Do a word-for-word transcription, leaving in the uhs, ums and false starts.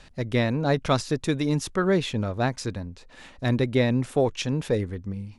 Again I trusted to the inspiration of accident, and again fortune favored me.